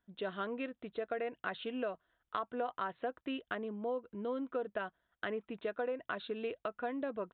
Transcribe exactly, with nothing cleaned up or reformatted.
जहांगीर तिचेकडेन आशिल्लो आपलो आसक्ती आनी मोग नोंद करता आनी तिचेकडेन आशिल्ली अखंड भक्ती